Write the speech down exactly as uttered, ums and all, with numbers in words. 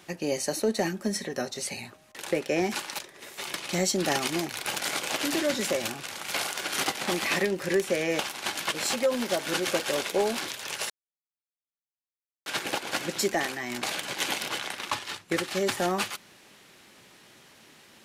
여기에서 소주 한 큰술을 넣어주세요. 뚝배기에 이렇게 하신 다음에 흔들어 주세요. 그럼 다른 그릇에 식용유가 묻을 것도 없고 묻지도 않아요. 이렇게 해서